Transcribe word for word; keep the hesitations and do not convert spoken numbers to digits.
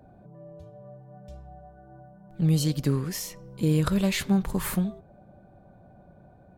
Musique douce et relâchement profond.